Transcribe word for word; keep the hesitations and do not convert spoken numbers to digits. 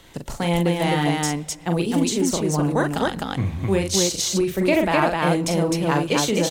the planned event, event and we even and we choose what we want to work on, on mm-hmm. which, which we forget, we forget about, about until we have issues